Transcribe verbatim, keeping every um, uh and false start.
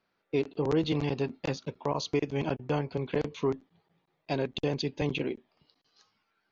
It originated as a cross between a Duncan grapefruit and a Dancy tangerine.